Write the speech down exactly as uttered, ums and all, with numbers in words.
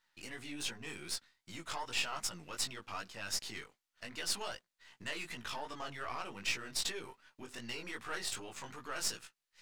interviews, or news, you call the shots on what's in your podcast queue. And guess what? Now you can call them on your auto insurance too with the Name Your Price tool from Progressive.